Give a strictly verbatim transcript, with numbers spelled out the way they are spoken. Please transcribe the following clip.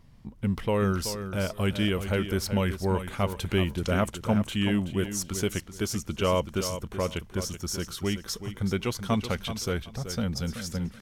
employers' uh, idea of how this might work have to be? Do they have to come to you with specific, this is the job, this is the project, this is the six weeks, or can they just contact you to say, that sounds interesting,